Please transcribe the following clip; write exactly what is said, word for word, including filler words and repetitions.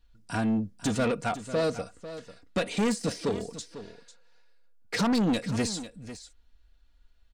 and develop that further. But here's the thought. Coming this